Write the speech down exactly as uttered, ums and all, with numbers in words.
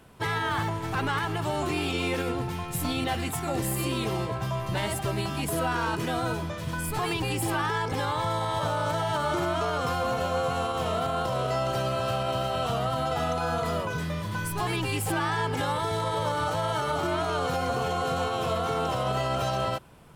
A mám novou víru, s ní nadlidskou sílu. Mé vzpomínky slávnou, vzpomínky slávnou. Vzpomínky slávnou.